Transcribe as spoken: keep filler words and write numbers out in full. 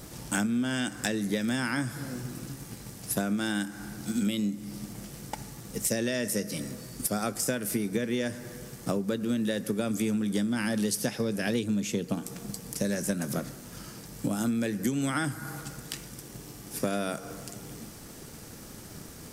أما الجماعة فما من ثلاثة فأكثر في قرية أو بدو لا تقام فيهم الجماعة اللي استحوذ عليهم الشيطان، ثلاثة نفر. وأما الجمعة ف